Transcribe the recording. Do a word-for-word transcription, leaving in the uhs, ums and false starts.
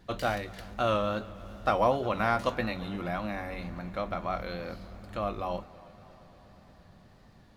เข้าใจ เอ่อ แต่ว่าหัวหน้าก็เป็นอย่างงี้อยู่แล้วไง มันก็แบบว่า เออ ก็เรา